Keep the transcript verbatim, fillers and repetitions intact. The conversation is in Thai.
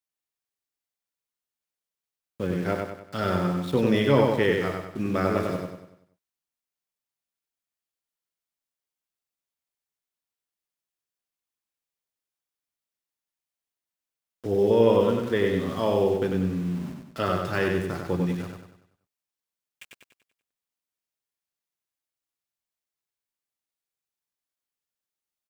สวัสดีครับอ่าช่วงนี้ก็โอเคครับคุณบาสล่ะครับโอ้เรื่องเพลงเอาเป็นเอ่อไทยหรือสากลดีครับ